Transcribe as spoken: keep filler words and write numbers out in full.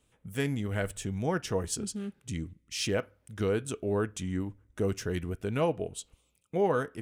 Then you have two more choices. Mm-hmm. Do you ship goods or do you go trade with the nobles? Or if